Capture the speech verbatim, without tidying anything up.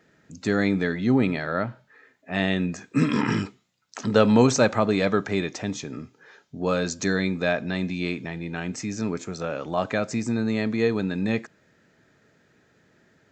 during their Ewing era. And the most I probably ever paid attention was during that ninety-eight ninety-nine season, which was a lockout season in the N B A when the Knicks